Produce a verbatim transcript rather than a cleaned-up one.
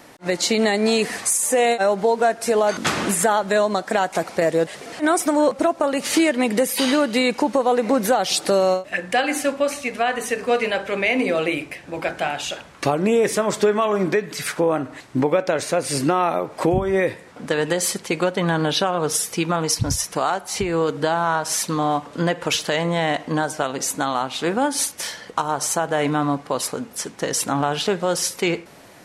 Većina njih se obogatila za veoma kratak period. Na osnovu propalih firmi gde su ljudi kupovali bud zašto. Da li se u posljednjih dvadeset godina promenio lik bogataša? Pa nije, samo što je malo identifikovan bogataš, sad se zna ko je. devedesetih godina, nažalost, imali smo situaciju da smo nepoštenje nazvali snalažljivost, a sada imamo posljedice te snalažljivosti.